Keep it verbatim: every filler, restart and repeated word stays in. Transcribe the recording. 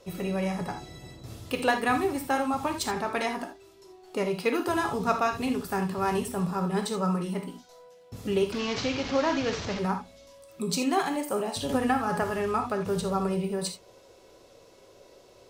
ફરી વળ્યા હતા। કેટલાક ગ્રામ્ય વિસ્તારોમાં પણ છાંટા પડ્યા હતા, ત્યારે ખેડૂતોના ઊભા પાકને નુકસાન થવાની સંભાવના જોવા મળી હતી। ઉલ્લેખનીય છે કે થોડા દિવસ પહેલા જિલ્લા અને સૌરાષ્ટ્રભરના વાતાવરણમાં પલટો જોવા મળી રહ્યો છે।